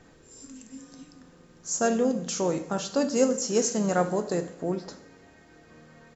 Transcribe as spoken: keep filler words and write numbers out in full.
салют джой а что делать если не работает пульт